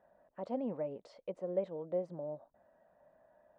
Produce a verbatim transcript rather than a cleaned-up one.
At any rate, it's a little dismal.